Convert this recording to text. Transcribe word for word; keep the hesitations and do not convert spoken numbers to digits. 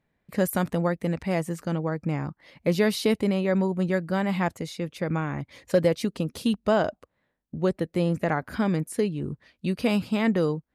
because something worked in the past, it's going to work now. As you're shifting and you're moving, you're going to have to shift your mind so that you can keep up with the things that are coming to you. You can't handle